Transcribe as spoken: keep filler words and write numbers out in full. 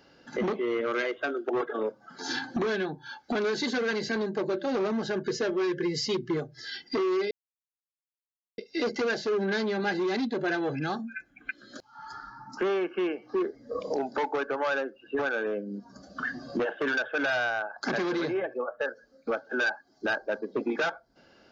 este, organizando un poco todo. Bueno, cuando decís organizando un poco todo, vamos a empezar por el principio. Eh, este va a ser un año más livianito para vos, ¿no? Sí, sí, sí. Un poco he tomado la decisión bueno, de, de hacer una sola categoría, categoría que va a ser, que va a ser la, la, la T C P K.